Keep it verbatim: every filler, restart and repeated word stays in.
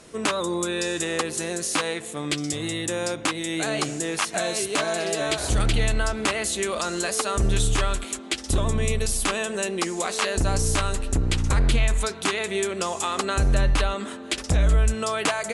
No, it isn't safe for me to be hey, in this hey, headspace. Yeah, yeah. Drunk and I miss you unless I'm just drunk. Told me to swim, then you watched as I sunk. I can't forgive you, no, I'm not that dumb. Paranoid, I got